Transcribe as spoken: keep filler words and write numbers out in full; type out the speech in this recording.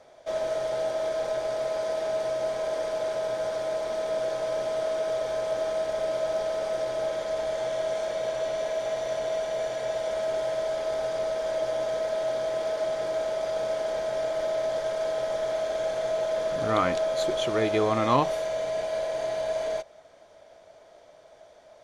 Right, switch the radio on and off.